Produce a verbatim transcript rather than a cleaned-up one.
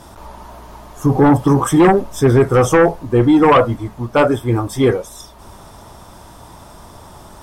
Su construcción se retrasó debido a dificultades financieras.